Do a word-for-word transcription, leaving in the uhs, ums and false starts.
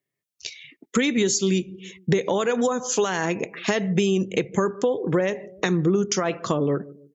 Previously, the Ottawa flag had been a purple, red, and blue tricolor.